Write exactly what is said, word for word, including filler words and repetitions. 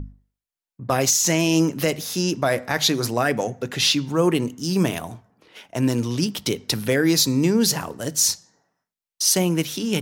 by saying that he, by actually it was libel because she wrote an email and then leaked it to various news outlets saying that he had